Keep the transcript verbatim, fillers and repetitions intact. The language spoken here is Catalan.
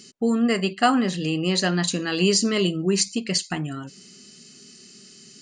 punt dedicà unes línies al nacionalisme lingüístic espanyol.